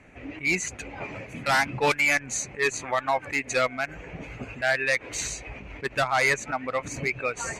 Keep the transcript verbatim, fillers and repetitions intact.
East Franconians is one of the German dialects with the highest number of speakers.